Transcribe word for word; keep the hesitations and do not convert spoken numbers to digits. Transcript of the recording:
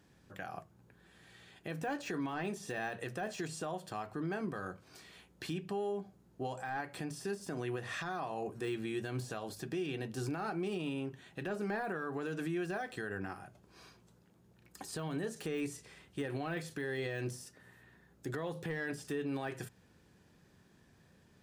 out. If that's your mindset, if that's your self-talk, remember, people will act consistently with how they view themselves to be. And it does not mean, it doesn't matter whether the view is accurate or not. So in this case, he had one experience. The girl's parents didn't like the